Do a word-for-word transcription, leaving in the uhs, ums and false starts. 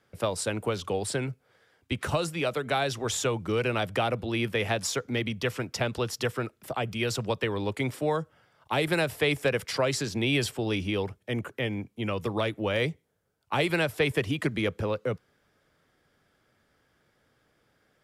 Fell Senquez Golson, because the other guys were so good, and I've got to believe they had maybe different templates, different ideas of what they were looking for. I even have faith that if Trice's knee is fully healed and, and you know, the right way, I even have faith that he could be a pillar.